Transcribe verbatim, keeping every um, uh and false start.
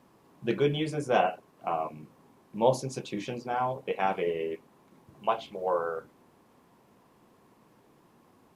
the good news is that um, most institutions now, they have a much more